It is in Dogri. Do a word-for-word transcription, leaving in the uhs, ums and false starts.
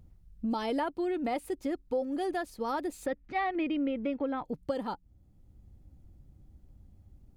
मायलापुर मैस्स च पोंगल दा सोआद सच्चैं मेरी मेदें कोला उप्पर हा।